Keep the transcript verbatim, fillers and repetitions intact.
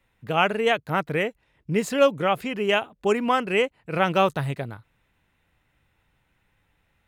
ᱜᱟᱲ ᱨᱮᱭᱟᱜ ᱠᱟᱸᱛ ᱨᱮ ᱱᱤᱥᱲᱟᱹᱣ ᱜᱨᱟᱯᱷᱤ ᱨᱮᱭᱟᱜ ᱯᱚᱨᱤᱢᱟᱱ ᱨᱮ ᱨᱟᱸᱜᱟᱣ ᱛᱟᱦᱮᱸ ᱠᱟᱱᱟ ᱾